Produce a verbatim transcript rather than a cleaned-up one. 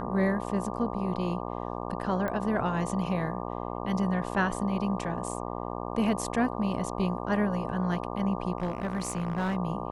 rare physical beauty, the color of their eyes and hair, and in their fascinating dress, they had struck me as being utterly unlike any people ever seen by me.